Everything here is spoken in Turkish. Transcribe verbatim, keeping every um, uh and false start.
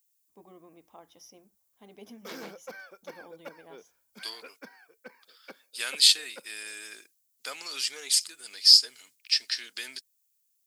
bu grubun bir parçasıyım. Hani benim de gibi oluyor biraz. Doğru. Yani şey, e, ben bunu özgüven eksikliği demek istemiyorum. Çünkü benim bir